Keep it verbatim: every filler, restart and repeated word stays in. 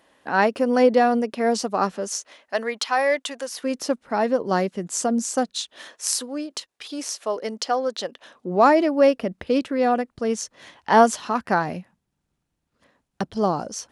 I can lay down the cares of office and retire to the sweets of private life in some such sweet, peaceful, intelligent, wide-awake, and patriotic place as Hawkeye. Applause.